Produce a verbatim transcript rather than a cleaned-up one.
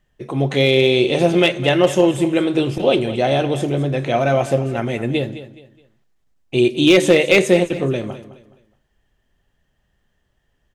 Como que esas me- ya no son simplemente un sueño, ya hay algo simplemente que ahora va a ser una meta, ¿entiendes? Y, y ese, ese es el problema.